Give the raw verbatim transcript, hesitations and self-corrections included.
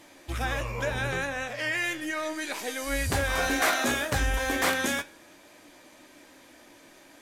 حتى اليوم الحلو ده